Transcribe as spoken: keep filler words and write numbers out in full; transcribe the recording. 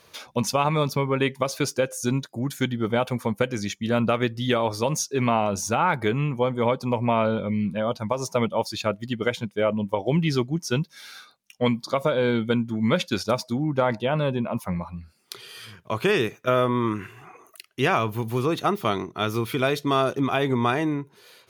Und zwar haben wir uns mal überlegt, was für Stats sind gut für die Bewertung von Fantasy-Spielern. Da wir die ja auch sonst immer sagen, wollen wir heute nochmal ähm, erörtern, was es damit auf sich hat, wie die berechnet werden und warum die so gut sind. Und Raphael, wenn du möchtest, darfst du da gerne den Anfang machen. Okay, ähm, ja, wo, wo soll ich anfangen? Also vielleicht mal im Allgemeinen